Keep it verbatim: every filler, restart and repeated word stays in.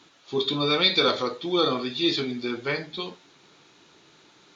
Fortunatamente la frattura non richiese un intervento